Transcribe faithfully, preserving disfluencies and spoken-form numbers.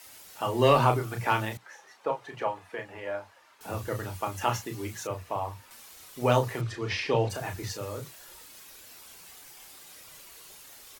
Hello Habit Mechanics, it's Doctor John Finn here. I hope you're having a fantastic week so far. Welcome to a shorter episode.